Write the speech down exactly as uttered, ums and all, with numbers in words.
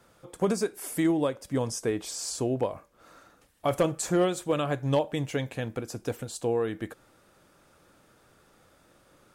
What does it feel like to be on stage sober? I've done tours when I had not been drinking, but it's a different story because